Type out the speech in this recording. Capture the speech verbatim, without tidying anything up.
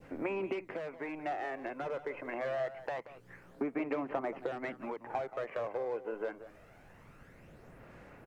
Me and Dick have been, and another fisherman here at Stacks, we've been doing some experimenting with high pressure hoses, and